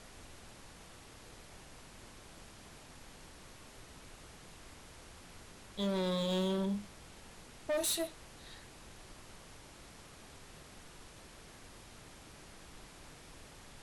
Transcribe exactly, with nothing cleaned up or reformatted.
Hum... Poxa...